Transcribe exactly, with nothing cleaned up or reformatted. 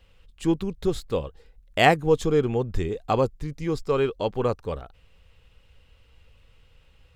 চতুর্থ স্তর, এক বছরের মধ্যে আবার তৃতীয় স্তরের অপরাধ করা